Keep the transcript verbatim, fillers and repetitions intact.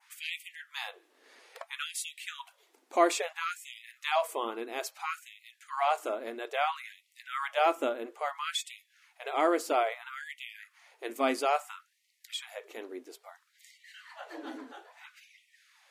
or five hundred men, and also killed Parshandathi and Dalphon and Aspathi and Puratha and Adalia and Aradatha and Parmashti and Arasai and Aridai and Vaizatha. I should have had Ken read this part.